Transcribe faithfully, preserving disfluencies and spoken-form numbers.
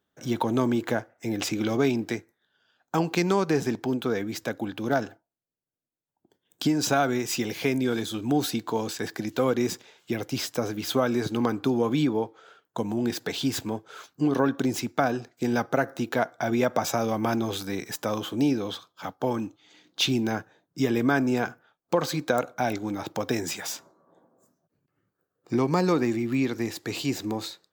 y económica en el siglo veinte, aunque no desde el punto de vista cultural. Quién sabe si el genio de sus músicos, escritores y artistas visuales no mantuvo vivo, como un espejismo, un rol principal que en la práctica había pasado a manos de Estados Unidos, Japón, China y Alemania, por citar a algunas potencias. Lo malo de vivir de espejismos